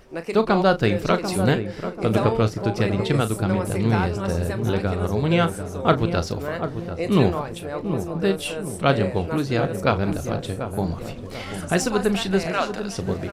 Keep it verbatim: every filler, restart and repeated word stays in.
Deocamdată, infracțiune, pentru că prostituția din ce mi-aduc aminte nu este legală în România, ar putea să o facă. Nu o face. Nu. Deci, tragem concluzia că avem de-a face cu o mafie. Hai să vedem și despre altele să vorbim.